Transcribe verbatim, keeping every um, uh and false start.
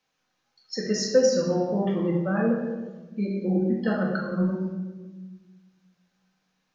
Cette espèce se rencontre au Népal et au Uttarakhand.